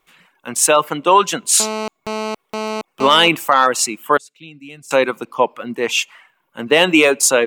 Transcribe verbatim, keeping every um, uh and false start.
And self-indulgence. Blind Pharisee, first clean the inside of the cup and dish, and then the outside